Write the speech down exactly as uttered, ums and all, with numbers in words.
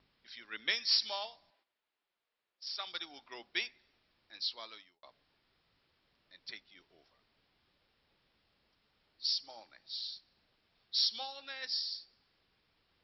If you remain small, somebody will grow big and swallow you up and take you over. Smallness. Smallness